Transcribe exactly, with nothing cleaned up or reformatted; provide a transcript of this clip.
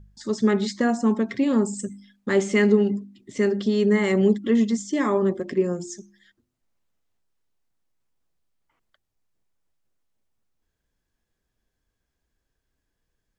se fosse uma distração para a criança, mas sendo, sendo que, né, é muito prejudicial, né, para a criança.